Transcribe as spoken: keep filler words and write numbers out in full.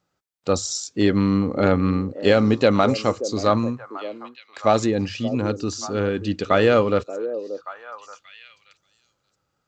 dass eben ähm, er mit der Mannschaft zusammen quasi entschieden hat, dass äh, die Dreier- oder